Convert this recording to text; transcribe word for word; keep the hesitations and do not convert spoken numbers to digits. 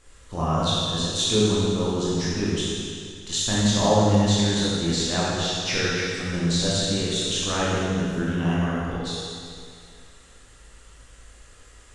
clause, as it stood when the bill was introduced, dispensed all the ministers of the established church from the necessity of subscribing the thirty-nine articles.